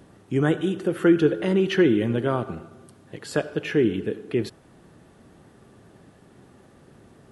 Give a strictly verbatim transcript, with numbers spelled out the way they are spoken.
You may eat the fruit of any tree in the garden, except the tree that gives